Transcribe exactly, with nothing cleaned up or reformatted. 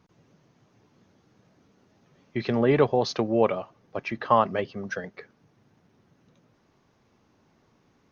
You can lead a horse to water, but you can't make him drink.